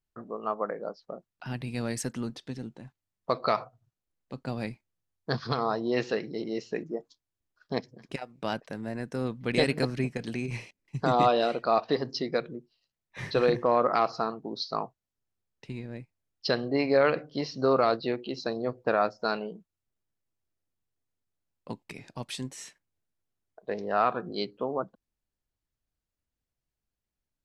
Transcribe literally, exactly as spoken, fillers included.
बोलना पड़ेगा इस बार। हाँ ठीक है भाई, सतलुज पे चलते हैं। पक्का। पक्का भाई। हाँ ये सही है, ये सही है। क्या बात है, मैंने तो बढ़िया रिकवरी कर ली। हाँ यार, काफी अच्छी कर ली। चलो एक और आसान पूछता हूँ। ठीक है भाई। चंडीगढ़ किस दो राज्यों की संयुक्त राजधानी है? Okay, options. अरे यार ये तो मत।